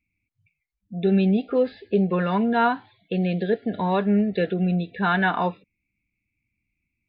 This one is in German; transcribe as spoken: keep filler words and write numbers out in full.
Dominikus in Bologna in den dritten Orden der Dominikaner auf.